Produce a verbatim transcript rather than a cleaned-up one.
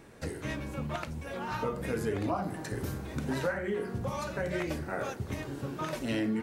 but because they wanted to. It's right here. It's right here in your heart. And